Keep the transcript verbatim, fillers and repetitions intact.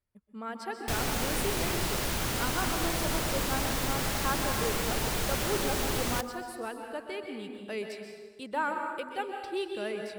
माछक दाम बेसी नहि छै। अहाँ हमरसभक दोकानक माछ खा कऽ देखब तँ बुझब जे माछक स्वाद कतेक नीक अछि। ई दाम एकदम ठीक अछि।